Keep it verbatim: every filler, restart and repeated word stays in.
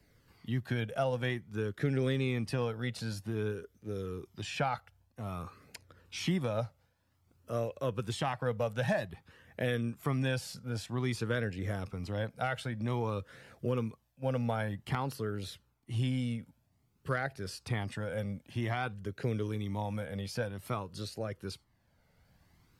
You could elevate the Kundalini until it reaches the the the shock uh, Shiva uh, up at the chakra above the head, and from this this release of energy happens. Right? I actually know a, one of one of my counselors. He practiced Tantra, and he had the Kundalini moment, and he said it felt just like this